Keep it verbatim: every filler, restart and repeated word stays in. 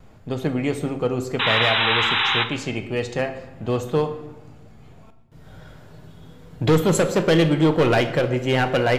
दोस्तों वीडियो शुरू करूँ उसके पहले आप लोगों से एक छोटी सी रिक्वेस्ट है दोस्तों दोस्तों सबसे पहले वीडियो को लाइक कर दीजिए। यहाँ पर लाइक